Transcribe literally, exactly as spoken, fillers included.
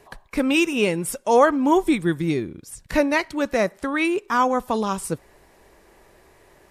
comedians, or movie reviews. Connect with that three-hour philosophy